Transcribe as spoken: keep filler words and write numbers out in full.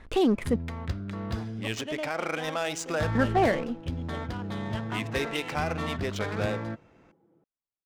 Kinks. Jerzy piekarnię ma i sklep. Her fairy. I w tej piekarni piecze chleb.